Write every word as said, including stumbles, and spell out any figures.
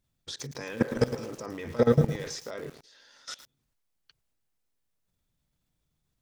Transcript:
pues, que también para los universitarios.